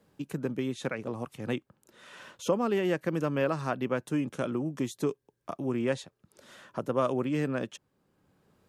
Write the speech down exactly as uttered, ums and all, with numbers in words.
ka dambeeyey sharciga la hor keenay. Soomaaliya ayaa ka mid ah meelaha dhibaatooyinka lagu geysto wariyaasha. Haddaba wariyaheena